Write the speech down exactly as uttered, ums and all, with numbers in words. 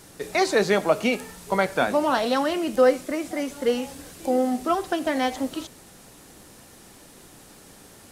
Esse exemplo aqui, como é que tá? Vamos lá, ele é um M dois três três três com pronto pra internet, com kit